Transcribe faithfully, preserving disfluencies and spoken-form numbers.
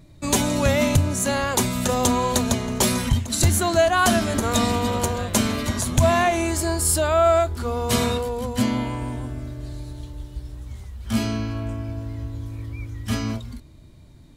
Wings and falling, she's all that I never know. These ways and circles.